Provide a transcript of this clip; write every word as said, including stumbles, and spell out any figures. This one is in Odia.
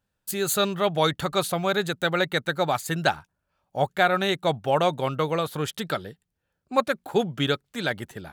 ଆସୋସିଏସନ୍‌ର ବୈଠକ ସମୟରେ ଯେତେବେଳେ କେତେକ ବାସିନ୍ଦା ଅକାରଣେ ଏକ ବଡ଼ ଗଣ୍ଡଗୋଳ ସୃଷ୍ଟି କଲେ, ମୋତେ ଖୁବ୍ ବିରକ୍ତି ଲାଗିଥିଲା।